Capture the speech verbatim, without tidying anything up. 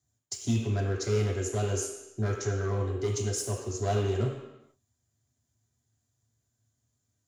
to keep them and retain it, as well as nurturing our own indigenous stuff as well, you know.